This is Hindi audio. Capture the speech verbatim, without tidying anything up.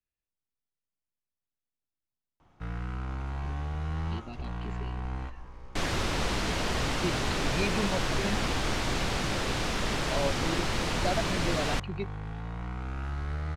ये बात आपकी सही है। ये जो मौसम है और ज़्यादा ठंडे वाला, क्योंकि